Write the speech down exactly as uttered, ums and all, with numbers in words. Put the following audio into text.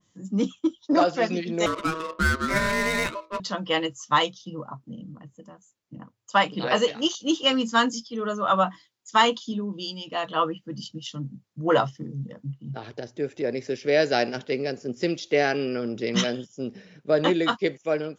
Das ist nicht nur. Das ist nicht nur. Ich würde schon gerne zwei Kilo abnehmen, weißt du das? Ja, zwei Kilo. Also ja. nicht, nicht irgendwie zwanzig Kilo oder so, aber zwei Kilo weniger, glaube ich, würde ich mich schon wohler fühlen irgendwie. Ach, das dürfte ja nicht so schwer sein, nach den ganzen Zimtsternen und den ganzen Vanillekipferln und